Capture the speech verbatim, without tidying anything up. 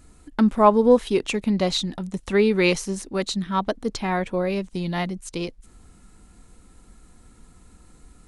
Improbable future condition of the three races which inhabit the territory of the United States.